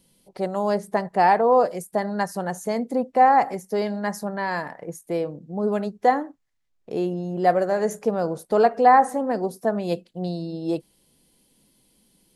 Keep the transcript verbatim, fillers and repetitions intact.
que no es tan caro, está en una zona céntrica, estoy en una zona este, muy bonita y la verdad es que me gustó la clase, me gusta mi, mi